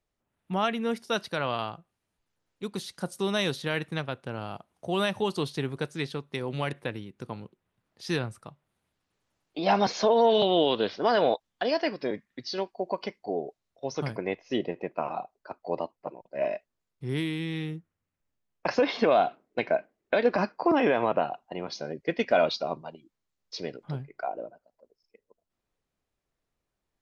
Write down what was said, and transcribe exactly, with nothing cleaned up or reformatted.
周りの人たちからは、よくし活動内容知られてなかったら、校内放送してる部活でしょって思われてたりとかもしてたんですか？いや、まあそうですね。まあでも、ありがたいことに、うちの高校は結構放送はい。局熱入れてた学校だったので、ええ、あそういう意味では、なんか、割と学校内ではまだありましたね。出てからはちょっとあんまり知名度とはい。いうか、あれはなかったですけど。